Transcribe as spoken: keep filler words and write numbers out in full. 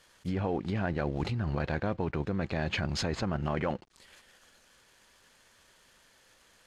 二號，以下由胡天行為大家報道今日嘅詳細新聞內容。